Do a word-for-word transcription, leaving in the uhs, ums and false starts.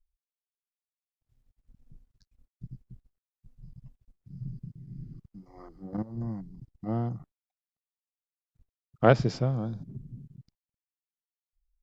Mhm. Mhm. Ouais, c'est ça, ouais.